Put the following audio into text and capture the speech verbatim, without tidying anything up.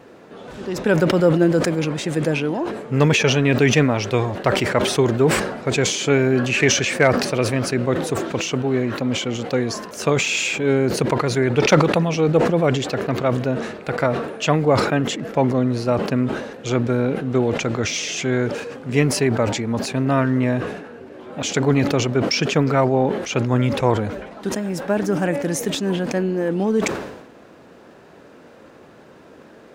To jest prawdopodobne do tego, żeby się wydarzyło? No myślę, że nie dojdziemy aż do takich absurdów, chociaż dzisiejszy świat coraz więcej bodźców potrzebuje i to myślę, że to jest coś, co pokazuje, do czego to może doprowadzić tak naprawdę. Taka ciągła chęć i pogoń za tym, żeby było czegoś więcej, bardziej emocjonalnie, a szczególnie to, żeby przyciągało przed monitory. Tutaj jest bardzo charakterystyczne, że ten młody